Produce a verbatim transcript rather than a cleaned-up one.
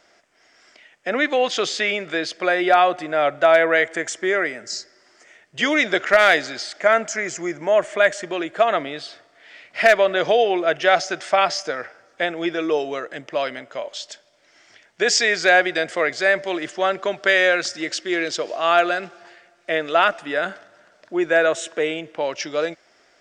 And we've also seen this play out in our direct experience. During the crisis, countries with more flexible economies have on the whole adjusted faster and with a lower employment cost. This is evident, for example, if one compares the experience of Ireland and Latvia with that of Spain, Portugal, and